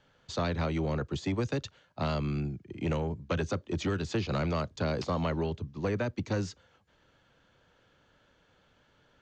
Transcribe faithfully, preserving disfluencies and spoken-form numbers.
Decide how you want to proceed with it, um, you know, but it's up, it's your decision. I'm not, uh, it's not my role to delay that because